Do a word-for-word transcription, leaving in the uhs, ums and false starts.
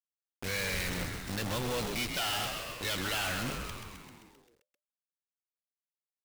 de Bhagavad Gita we have learned